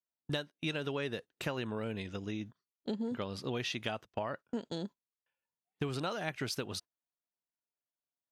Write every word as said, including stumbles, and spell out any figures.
Now, you know, the way that Kelly Maroney, the lead mm-hmm. girl, is the way she got the part. Mm-mm. There was another actress that was